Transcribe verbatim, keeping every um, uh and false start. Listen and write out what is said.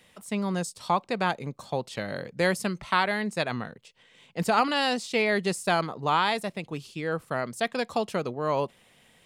Singleness talked about in culture, there are some patterns that emerge. And so I'm going to share just some lies I think we hear from secular culture of the world.